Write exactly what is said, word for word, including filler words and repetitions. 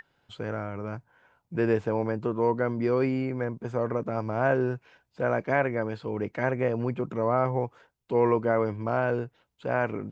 No sé, la verdad. Desde ese momento todo cambió y me he empezado a tratar mal. O sea, la carga me sobrecarga de mucho trabajo, todo lo que hago es mal. O sea, re-